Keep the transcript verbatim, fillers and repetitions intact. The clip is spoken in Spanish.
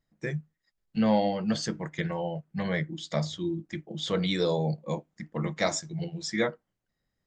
No, no sé por qué no, no me gusta su tipo sonido o tipo lo que hace como música.